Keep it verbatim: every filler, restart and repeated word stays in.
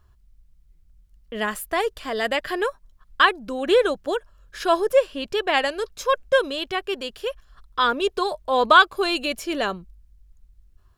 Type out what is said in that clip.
রাস্তায় খেলা দেখানো আর দড়ির ওপর সহজে হেঁটে বেড়ানো ছোট্ট মেয়েটাকে দেখে আমি তো অবাক হয়ে গেছিলাম!